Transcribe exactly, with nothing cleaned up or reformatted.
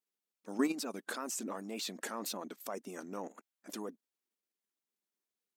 Marines are the constant our nation counts on to fight the unknown, and through a